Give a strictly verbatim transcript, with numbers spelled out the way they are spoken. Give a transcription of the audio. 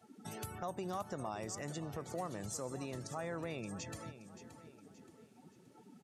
helping optimize engine performance over the entire range.